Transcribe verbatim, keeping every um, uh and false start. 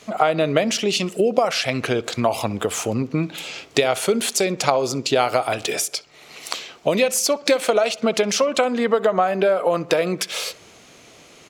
einen menschlichen Oberschenkelknochen gefunden, der fünfzehntausend Jahre alt ist. Und jetzt zuckt ihr vielleicht mit den Schultern, liebe Gemeinde, und denkt,